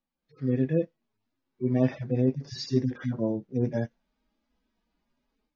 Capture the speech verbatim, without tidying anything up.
Admitted it, we might have been able to see the trouble later.